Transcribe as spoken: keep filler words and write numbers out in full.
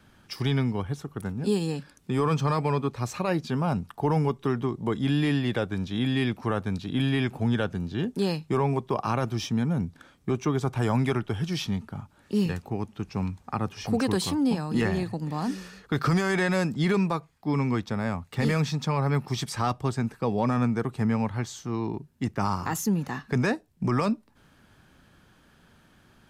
줄이는 거 했었거든요. 예, 예. 이런 전화번호도 다 살아있지만 그런 것들도 뭐 일일이라든지 일일구라든지 일일공이라든지 예. 이런 것도 알아두시면은 이쪽에서 다 연결을 또 해주시니까 예. 네, 그것도 좀 알아두시면 좋을 것 같고. 그게 더 쉽네요. 예. 일일공 번. 금요일에는 이름 바꾸는 거 있잖아요. 개명 신청을 하면 구십사 퍼센트가 원하는 대로 개명을 할 수 있다. 맞습니다. 근데 물론